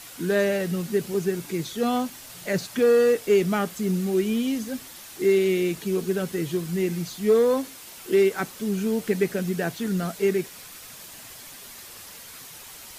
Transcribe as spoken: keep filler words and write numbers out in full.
Le, nous avons posé la question, est-ce que et Martine Moïse, et, qui représentait Jovenel Lissio, et a toujours Québec candidature dans l'élection